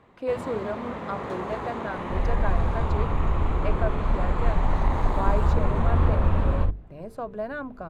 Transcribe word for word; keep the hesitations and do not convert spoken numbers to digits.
खेळ सोयरो म्हूण आपयल्ल्या त्या नांगेच्या गायकाचेर एका विद्यार्थ्यान वायट शेरे मारले तें सोबलें ना आमकां.